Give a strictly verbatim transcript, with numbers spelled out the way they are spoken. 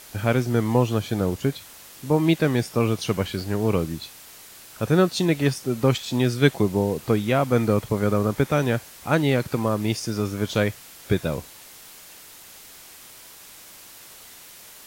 Charyzmy można się nauczyć, bo mitem jest to, że trzeba się z nią urodzić. A ten odcinek jest dość niezwykły, bo to ja będę odpowiadał na pytania, a nie jak to ma miejsce zazwyczaj pytał.